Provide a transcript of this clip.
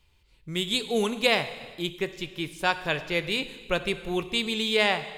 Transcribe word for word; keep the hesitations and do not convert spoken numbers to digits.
मिगी हून गै इक चकित्सा खर्चे दी प्रतिपूर्ति मिली ऐ।